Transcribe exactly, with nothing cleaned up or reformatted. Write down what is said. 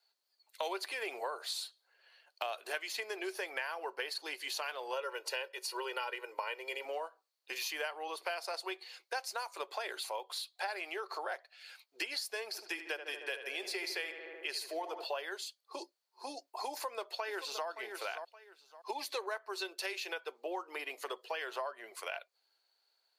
Oh, it's getting worse. Uh, have you seen the new thing now where basically if you sign a letter of intent, it's really not even binding anymore? Did you see that rule this past last week? That's not for the players, folks. Patty, and you're correct. These things that the, that the, that the N C double A say is for the players. Who who who from the players is arguing for that? Who's the representation at the board meeting for the players arguing for that?